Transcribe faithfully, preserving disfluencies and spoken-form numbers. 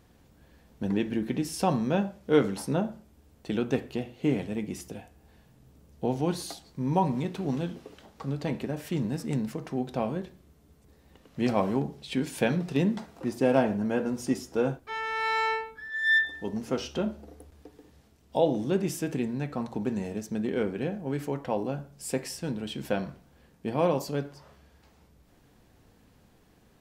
Men vi bruker de samme øvelsene til å dekke hele registret. Og hvor mange toner kan du tenke deg finnes innenfor to oktaver? Vi har jo tjuefem trinn, hvis jeg regner med den siste og den første. Alle disse trinnene kan kombineres med de øvrige, og vi får tallet seks hundre og tjuefem. Vi har altså et